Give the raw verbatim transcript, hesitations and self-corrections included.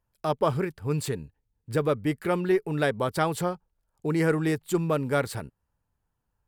अपहृत हुन्छिन् जब विक्रमले उनलाई बचाउँछ, उनीहरूले चुम्बन गर्छन्।